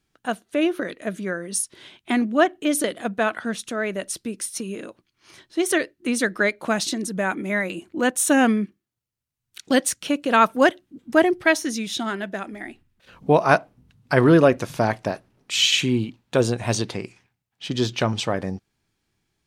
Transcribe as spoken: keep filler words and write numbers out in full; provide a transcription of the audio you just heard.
a favorite of yours? And what is it about her story that speaks to you? So these are these are great questions about Mary. Let's um let's kick it off. What what impresses you, Sean, about Mary? Well, I I really like the fact that she doesn't hesitate. She just jumps right in.